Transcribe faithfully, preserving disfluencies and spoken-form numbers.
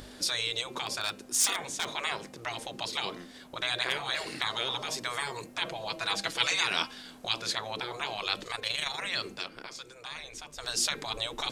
Så är Newcastle ett sensationellt bra fotbollslag. Och det är det här har gjort där. Alla bara sitter och väntar på att det där ska fallera och att det ska gå åt andra hållet. Men det gör det ju inte. Alltså, den där insatsen visar ju på att Newcastle